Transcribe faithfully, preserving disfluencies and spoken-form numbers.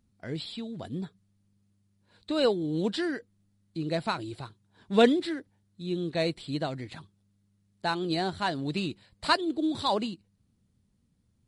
而修文呢？对武志应该放一放，文志应该提到日程。当年汉武帝贪功好利，